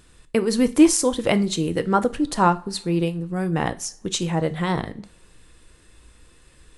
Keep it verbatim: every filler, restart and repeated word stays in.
It was with this sort of energy that Mother Plutarque was reading the romance which she had in hand.